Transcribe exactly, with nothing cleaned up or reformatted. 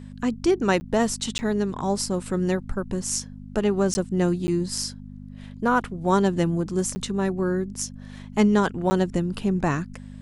I did my best to turn them also from their purpose, but it was of no use. Not one of them would listen to my words, and not one of them came back.